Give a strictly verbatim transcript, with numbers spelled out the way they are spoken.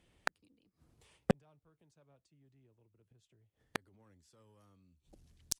community. And Don Perkins, how about T U D, a little bit of history? Yeah, good morning. So um,